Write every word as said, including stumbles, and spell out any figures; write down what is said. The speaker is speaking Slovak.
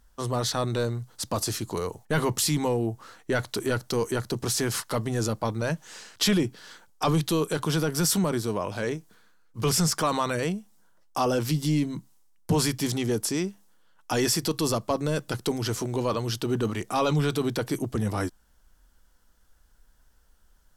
s Marchandem spacifikujou. Jak ho přijmou, jak to, jak to, jak to prostě v kabině zapadne. Čili, abych to jakože tak zesumarizoval, hej, byl jsem zklamanej, ale vidím pozitivní věci a jestli toto zapadne, tak to může fungovat a může to být dobrý. Ale může to být taky úplně vajz.